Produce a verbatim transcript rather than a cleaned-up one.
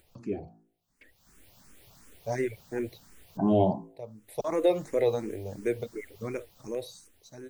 يعني. ايوه فهمت. اه. طب فرضا فرضا ان بيب جوارديولا خلاص سلم